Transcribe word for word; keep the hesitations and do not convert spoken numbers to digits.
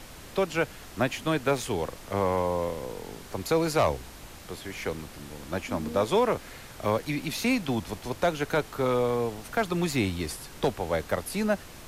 Тот же «Ночной дозор». Там целый зал посвящен этому «Ночному mm-hmm. дозору». И, и все идут, вот, вот так же, как в каждом музее есть топовая картина.